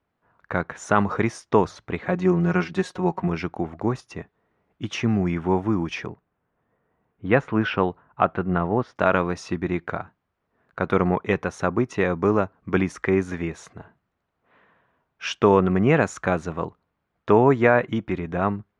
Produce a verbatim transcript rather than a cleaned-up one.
как сам Христос приходил на Рождество к мужику в гости и чему его выучил, я слышал от одного старого сибиряка, которому это событие было близко известно. Что он мне рассказывал, то я и передам